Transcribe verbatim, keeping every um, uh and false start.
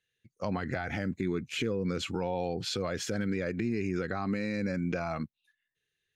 oh my God, Hemke would kill in this role. So I sent him the idea. He's like, I'm in. And um,